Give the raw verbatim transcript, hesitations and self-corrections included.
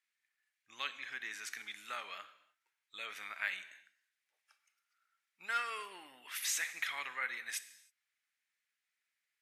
Likelihood is it's going to be lower, lower than the eight. No! Second card already, and it's